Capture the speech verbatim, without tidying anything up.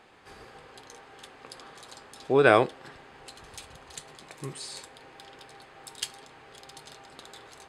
Pull it out. Oops.